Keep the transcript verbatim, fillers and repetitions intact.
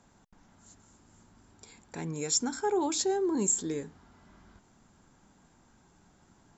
конечно хорошие мысли